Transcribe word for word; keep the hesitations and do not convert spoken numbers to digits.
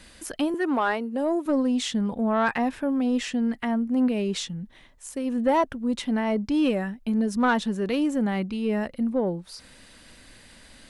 In the mind, no volition or affirmation and negation, save that which an idea, inasmuch as it is an idea, involves.